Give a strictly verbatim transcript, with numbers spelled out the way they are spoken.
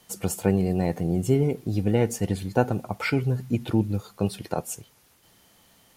распространили на этой неделе, является результатом обширных и трудных консультаций.